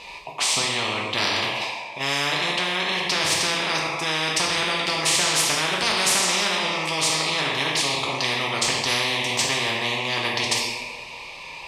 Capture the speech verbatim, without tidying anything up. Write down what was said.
också gör där. Eh, är du ute efter att eh, ta del av de tjänsterna eller bara läsa mer om vad som erbjuds och om det är något för dig, din förening eller ditt